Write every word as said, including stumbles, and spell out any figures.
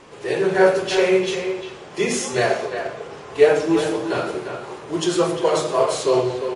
Then you have to change this method, get rules for country, which is of course not so